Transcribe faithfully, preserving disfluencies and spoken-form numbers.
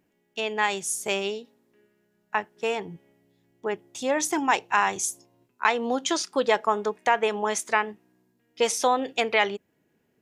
And I say again, with tears in my eyes, hay muchos cuya conducta demuestran que son en realidad